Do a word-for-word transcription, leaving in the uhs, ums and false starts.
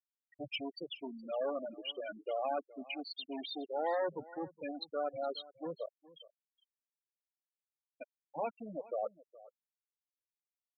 Teach us to know and understand God. Teach us to receive all the good things God has with us. And talking about God,